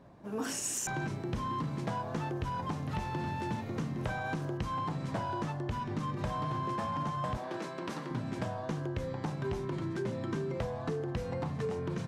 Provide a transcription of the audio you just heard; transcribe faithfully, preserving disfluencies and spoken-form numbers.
食べます。